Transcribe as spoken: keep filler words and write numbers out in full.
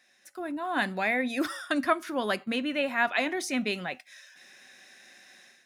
what's going on? Why are you uncomfortable? Like maybe they have, I understand being like